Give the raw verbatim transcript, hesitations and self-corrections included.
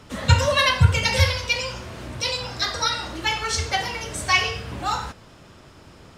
Pagkahuman na po, kaya daghan namin kaning, kaning atuang divine worship, daghan namin style, no?